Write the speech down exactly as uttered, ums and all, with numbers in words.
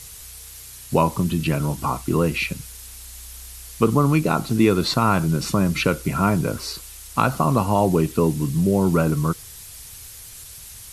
Welcome to general population. But when we got to the other side and it slammed shut behind us, I found a hallway filled with more red emergency.